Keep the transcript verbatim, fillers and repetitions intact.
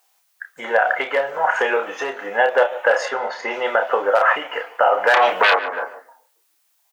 Il a également fait l'objet d'une adaptation cinématographique par Danny Boyle.